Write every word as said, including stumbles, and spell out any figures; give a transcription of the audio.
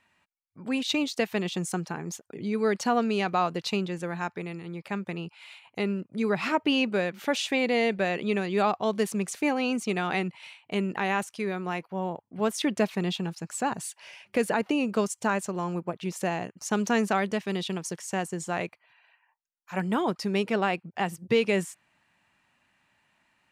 we change definitions sometimes. You were telling me about the changes that were happening in your company, and you were happy but frustrated, but you know, you all, all this mixed feelings, you know, and and I ask you, I'm like, well, what's your definition of success? Because I think it goes ties along with what you said. Sometimes our definition of success is like, I don't know, to make it like as big as